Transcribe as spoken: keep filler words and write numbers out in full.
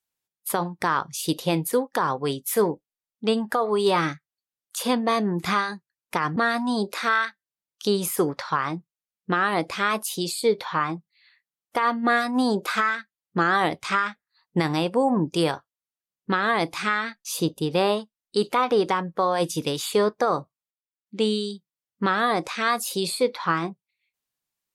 宗教是天主教为主，恁各位啊，千万唔通甲马尼他基术团、马耳他骑士团、甲马尼他、马耳他两个误唔对。马耳他是伫咧意大利南部的一个小岛，而马耳他骑士团